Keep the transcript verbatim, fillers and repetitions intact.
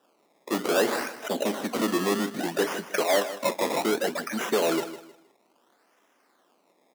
Les graisses sont constituées de molécules d'acides gras incorporées à du glycérol.